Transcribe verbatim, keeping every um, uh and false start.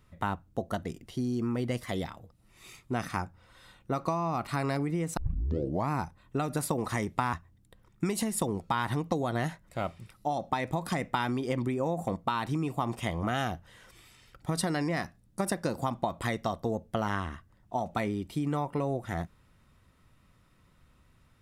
ปลาปกติที่ไม่ได้เขย่านะครับแล้วก็ทางนักวิทยาศาสตร์บอกว่าเราจะส่งไข่ปลาไม่ใช่ส่งปลาทั้งตัวนะครับออกไปเพราะไข่ปลามีเอมบริโอของปลาที่มีความแข็งมากเพราะฉะนั้นเนี่ยก็จะเกิดความปลอดภัยต่อตัวปลาออกไปที่นอกโลกฮะ